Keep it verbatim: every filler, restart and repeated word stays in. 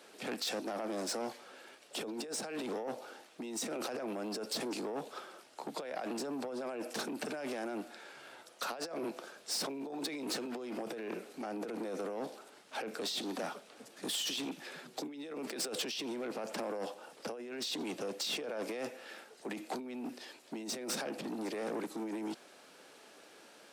펼쳐나가면서 경제 살리고 민생을 가장 먼저 챙기고 국가의 안전 보장을 튼튼하게 하는 가장 성공적인 정부의 모델을 만들어내도록 할 것입니다. 주신 국민 여러분께서 주신 힘을 바탕으로 더 열심히 더 치열하게 우리 국민 민생 살피는 일에 우리 국민의힘이